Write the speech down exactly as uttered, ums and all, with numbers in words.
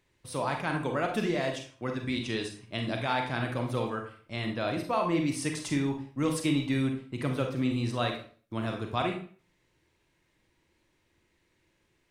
So I kind of go right up to the edge where the beach is, and a guy kind of comes over, and uh, he's about maybe six two, real skinny dude. He comes up to me, and he's like, you want to have a good potty?